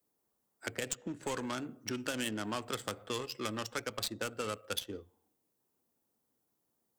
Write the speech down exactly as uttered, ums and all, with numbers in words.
Aquests conformen, juntament amb altres factors, la nostra capacitat d'adaptació.